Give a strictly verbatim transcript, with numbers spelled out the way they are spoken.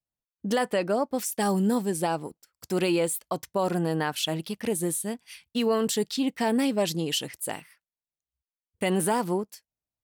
Dlatego powstał nowy zawód, który jest odporny na wszelkie kryzysy i łączy kilka najważniejszych cech. Ten zawód